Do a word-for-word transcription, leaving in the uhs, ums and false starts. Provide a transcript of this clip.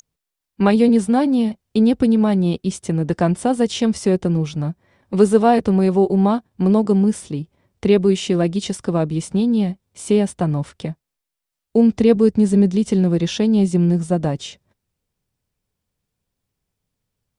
Мое незнание и непонимание истины до конца, зачем все это нужно, вызывает у моего ума много мыслей, требующие логического объяснения сей остановки. Ум требует незамедлительного решения земных задач.